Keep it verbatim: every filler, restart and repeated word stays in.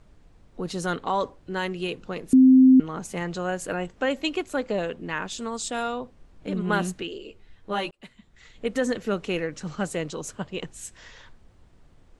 which is on Alt ninety-eight point six in Los Angeles. And I, but I think it's like a national show. It mm-hmm. must be. Like, it doesn't feel catered to Los Angeles audience.